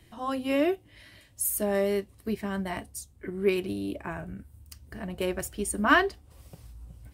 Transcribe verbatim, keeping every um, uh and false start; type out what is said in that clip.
whole year. So we found that really um, kind of gave us peace of mind.